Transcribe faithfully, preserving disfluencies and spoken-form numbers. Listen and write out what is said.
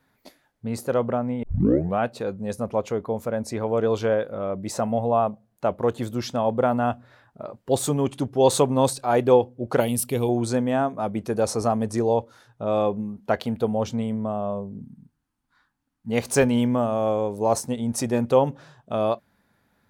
Minister obrany Mať dnes na tlačovej konferencii hovoril, že by sa mohla tá protivzdušná obrana posunúť tú pôsobnosť aj do ukrajinského územia, aby teda sa zamedzilo um, takýmto možným uh, nechceným uh, vlastne incidentom. Uh,